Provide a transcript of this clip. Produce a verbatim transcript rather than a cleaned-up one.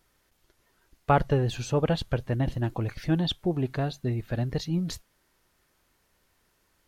Parte de sus obras pertenecen a colecciones públicas de diferentes instituciones.